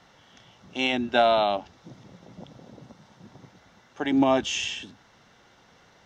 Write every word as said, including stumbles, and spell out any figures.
and uh, pretty much